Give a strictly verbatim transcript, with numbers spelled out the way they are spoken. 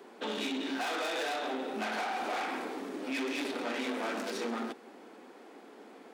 Baada ya hapo nakaa. Hiyo hiyo safari ya kwanza nasema